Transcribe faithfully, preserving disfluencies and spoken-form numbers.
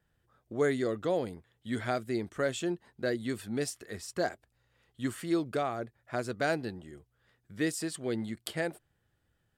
where you're going. You have the impression that you've missed a step. You feel God has abandoned you. This is when you can't